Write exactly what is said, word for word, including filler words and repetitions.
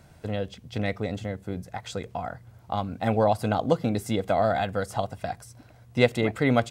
genetically engineered foods actually are. Um, and we're also not looking to see if there are adverse health effects. The F D A right. pretty much